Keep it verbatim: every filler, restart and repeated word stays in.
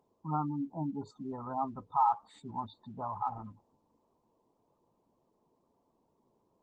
Roman industry around the park. She wants to go home.